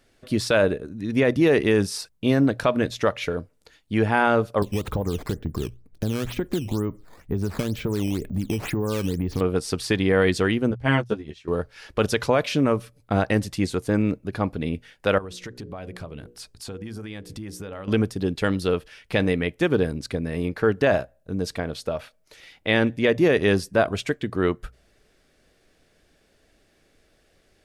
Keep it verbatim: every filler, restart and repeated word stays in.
Like you said, the idea is in the covenant structure, you have a, what's called a restricted group. And a restricted group is essentially the issuer, maybe some of its subsidiaries, or even the parents of the issuer, but it's a collection of uh, entities within the company that are restricted by the covenant. So these are the entities that are limited in terms of, can they make dividends? Can they incur debt? And this kind of stuff. And the idea is that restricted group